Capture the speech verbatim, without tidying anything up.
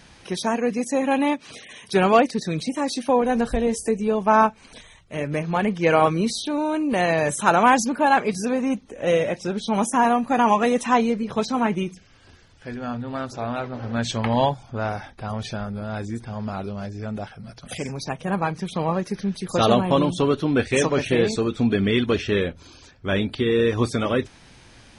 کشور رادیو تهرانه. جناب آقای توتونچی تشریف آوردن داخل استودیو و مهمان گرامیشون. سلام عرض میکنم. اجازه بدید ابتدا به شما سلام کنم. آقای طیبی خوش آمدید. خیلی ممنون. منم سلام عرض میکنم خدمت شما و تمام شنوندگان عزیز، تمام مردم عزیزان در خدمتتون. خیلی متشکرم. و همینطور شما آقای توتونچی خوش آمدید. سلام خانم، صبحتون بخیر باشه، صبحتون به میل باشه و اینکه حسین آقای